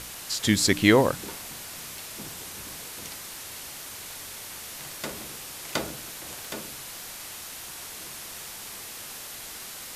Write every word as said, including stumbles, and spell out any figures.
It's too secure.